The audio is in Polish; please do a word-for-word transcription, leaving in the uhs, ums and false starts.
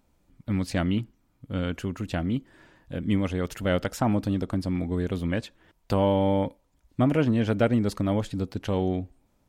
emocjami czy uczuciami, mimo że je odczuwają tak samo, to nie do końca mogą je rozumieć, to mam wrażenie, że dary niedoskonałości dotyczą